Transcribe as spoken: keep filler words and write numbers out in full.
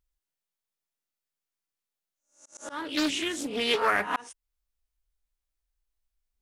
Some issues we or